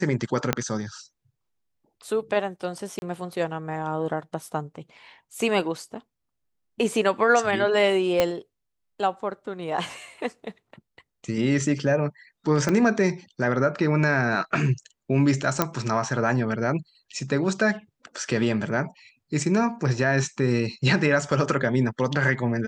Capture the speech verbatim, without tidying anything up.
veinticuatro episodios. Súper, entonces sí me funciona, me va a durar bastante. Sí me gusta. Y si no, por lo menos Sí, le di el, la oportunidad. sí, sí, claro. Pues anímate. La verdad que una, un vistazo pues no va a hacer daño, ¿verdad? Si te gusta, pues qué bien, ¿verdad? Y si no, pues ya este, ya te irás por otro camino, por otra recomendación.